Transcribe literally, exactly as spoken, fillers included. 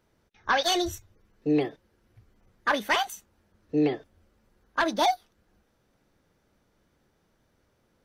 Are we enemies? No. Are we friends? No. Are we gay?